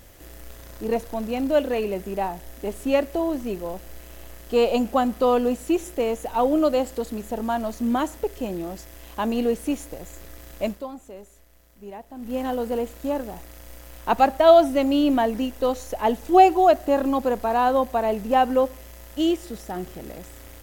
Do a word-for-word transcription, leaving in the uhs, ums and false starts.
Y respondiendo el rey les dirá, de cierto os digo, que en cuanto lo hiciste a uno de estos mis hermanos más pequeños, a mí lo hiciste. Entonces dirá también a los de la izquierda, apartaos de mí, malditos, al fuego eterno preparado para el diablo y sus ángeles.